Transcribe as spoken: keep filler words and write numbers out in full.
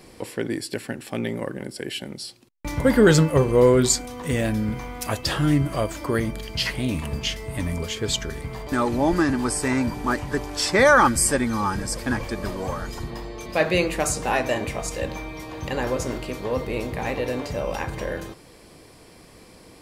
for these different funding organizations. Quakerism arose in a time of great change in English history. Now, a woman was saying, My, the chair I'm sitting on is connected to war. By being trusted, I then trusted, and I wasn't capable of being guided until after.